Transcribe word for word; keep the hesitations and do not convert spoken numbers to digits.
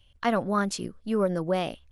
I don't want you, you are in the way.